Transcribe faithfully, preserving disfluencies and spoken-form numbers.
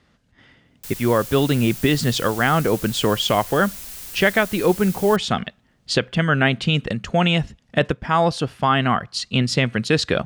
If you are building a business around open source software, check out the Open Core Summit, September nineteenth and twentieth at the Palace of Fine Arts in San Francisco.